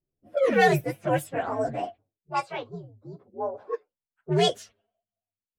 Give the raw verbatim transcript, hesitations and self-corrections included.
Who is the source for all of it? That's right, you deep wolf. Witch.